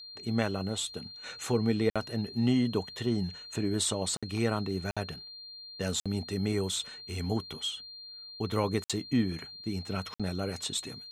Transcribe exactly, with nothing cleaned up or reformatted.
i Mellanöstern formulerat en ny doktrin för U S A:s agerande i världen. Den som inte är med oss är emot oss, och dragit sig ur det internationella rättssystemet.